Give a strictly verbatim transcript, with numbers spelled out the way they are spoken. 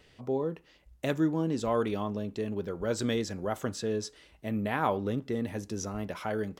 board. Everyone is already on LinkedIn with their resumes and references, and now LinkedIn has designed a hiring